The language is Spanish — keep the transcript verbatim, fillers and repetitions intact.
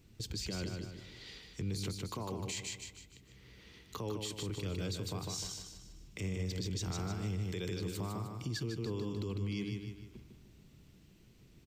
especial en nuestro coach. Coach porque habla de sofás, eh, especializada en tele de sofá y sobre todo dormir